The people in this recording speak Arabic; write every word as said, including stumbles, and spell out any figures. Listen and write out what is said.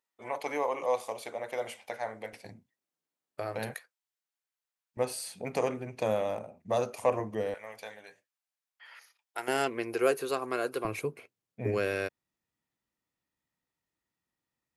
النقطة دي وأقول آه خلاص يبقى أنا كده مش محتاج أعمل بنك تاني. فاهم؟ فهمتك. بس أنت قُل لي أنت بعد التخرُّج ناوي تعمل إيه؟ أنا من دلوقتي بصراحة عمّال أقدّم على شغل و إمم.